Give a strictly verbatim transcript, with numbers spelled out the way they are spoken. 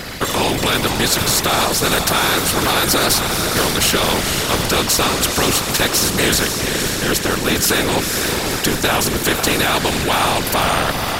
A cold blend of musical styles that at times reminds us, here on the show, of Doug Silent's approach to Texas music. Here's their lead single, two thousand fifteen album, Wildfire.